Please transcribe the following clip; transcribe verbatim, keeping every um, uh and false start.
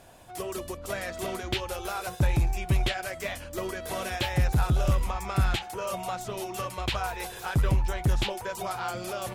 Loaded with class, loaded with a lot of things. Even got a gat loaded for that ass. I love my mind, love my soul, love my body. I don't drink or smoke, that's why I love